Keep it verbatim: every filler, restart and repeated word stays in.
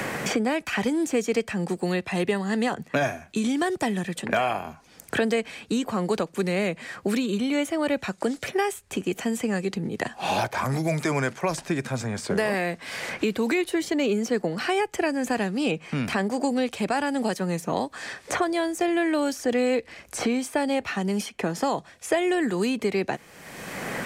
그날 다른 재질의 당구공을 발명하면 네. 일만 달러를 준다. 야. 그런데 이 광고 덕분에 우리 인류의 생활을 바꾼 플라스틱이 탄생하게 됩니다. 아, 당구공 때문에 플라스틱이 탄생했어요? 네. 이 독일 출신의 인쇄공 하야트라는 사람이 음. 당구공을 개발하는 과정에서 천연 셀룰로스를 질산에 반응시켜서 셀룰로이드를 만